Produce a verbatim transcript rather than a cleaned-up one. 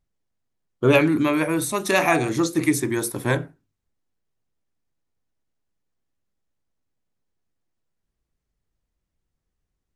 ما بيعمل ما بيحصلش اي حاجه، جاست كسب يا اسطى، فاهم؟